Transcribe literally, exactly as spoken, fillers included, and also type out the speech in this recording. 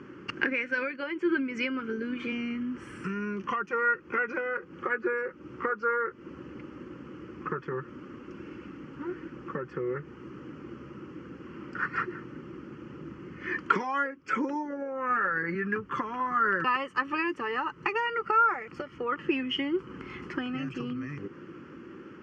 Okay, so we're going to the Museum of Illusions. Mm, Carter, Carter, Carter, Carter. Carter. Huh? Carter. Car tour! Your new car! Guys, I forgot to tell y'all, I got a new car. It's a Ford Fusion twenty nineteen.